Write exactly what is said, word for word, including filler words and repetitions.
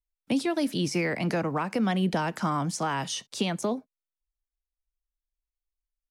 Make your life easier and go to rocketmoney.com slash cancel